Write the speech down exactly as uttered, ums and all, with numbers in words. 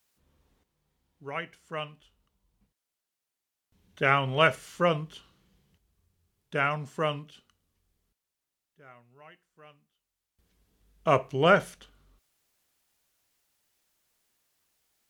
right front, down left front, down front, down right front, up left,